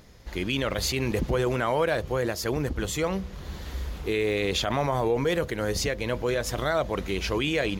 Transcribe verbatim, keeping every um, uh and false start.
que vino recién después de una hora, después de la segunda explosión. Eh, llamamos a bomberos que nos decía que no podía hacer nada porque llovía y